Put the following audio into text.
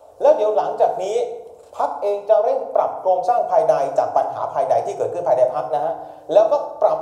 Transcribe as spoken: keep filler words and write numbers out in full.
แล้วเดี๋ยวหลังจากนี้พรรคเองจะเร่งปรับโครงสร้างภายในจากปัญหาภายในที่เกิดขึ้นภายในพรรคนะฮะแล้วก็ปรับ